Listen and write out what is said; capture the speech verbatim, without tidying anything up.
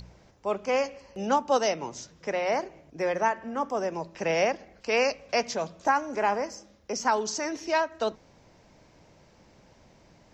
Porque no podemos creer, de verdad, no podemos creer que hechos tan graves, esa ausencia total